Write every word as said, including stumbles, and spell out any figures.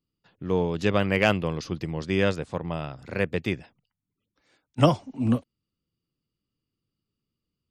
Lo llevan negando en los últimos días de forma repetida. No, no.